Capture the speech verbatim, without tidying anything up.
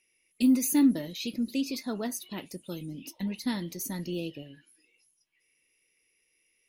In December, she completed her WestPac deployment and returned to San Diego.